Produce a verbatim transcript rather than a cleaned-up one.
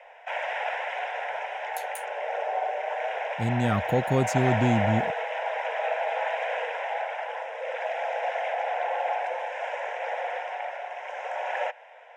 Ẹni àkọ́kọ́ tí ó dé ibi